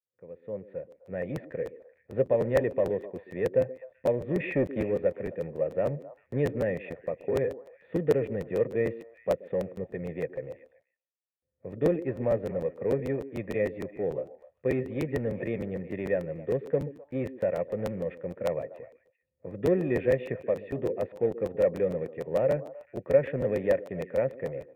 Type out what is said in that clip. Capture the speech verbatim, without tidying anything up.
солнца на искры заполняли полоску света, ползущую к его закрытым глазам, не знающих покоя, судорожно дергаясь под сомкнутыми веками. Вдоль измазанного кровью и грязью пола, по изъеденным временем деревянным доскам и исцарапанным ножкам кровати. Вдоль лежащих повсюду осколков дробленого кевлара, украшенного яркими красками,